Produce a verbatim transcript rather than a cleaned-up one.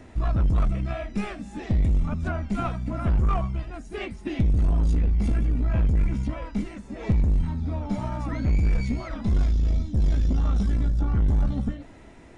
motherfucking M C. I turned up when I grew up in the sixties. Bullshit, every rap niggas try to kiss me. I go on, bitch, what a